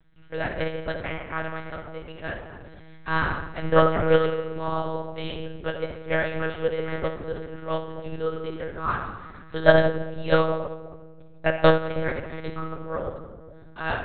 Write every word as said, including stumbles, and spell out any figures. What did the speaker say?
for that day, like kind of out of myself because um, and those are really small things, but it's very much within my local control, even though these are not. So that I feel that those things are depending on the world. Uh,